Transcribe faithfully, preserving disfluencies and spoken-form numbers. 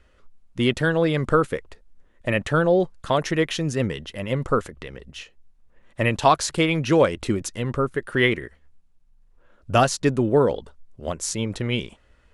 The eternally imperfect, an eternal contradictions image and imperfect image, an intoxicating joy to its imperfect creator. Thus did the world once seem to me.